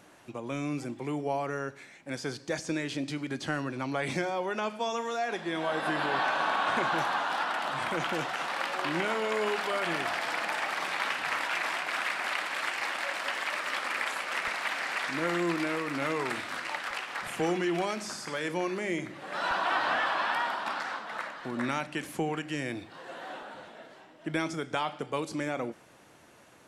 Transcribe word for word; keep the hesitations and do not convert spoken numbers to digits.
balloons and blue water, and it says destination to be determined, and I'm like, oh, we're not falling for that again, white people. Nobody. No, no, no. Fool me once, slave on me. Will not get fooled again. Get down to the dock, the boat's made out of